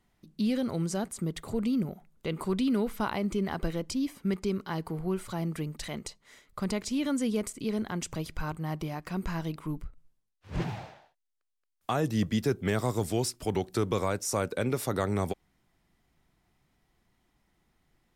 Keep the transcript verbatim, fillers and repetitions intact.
ihren Umsatz mit Crodino. Denn Crodino vereint den Aperitif mit dem alkoholfreien Drinktrend. Kontaktieren Sie jetzt Ihren Ansprechpartner der Campari Group. Aldi bietet mehrere Wurstprodukte bereits seit Ende vergangener Woche.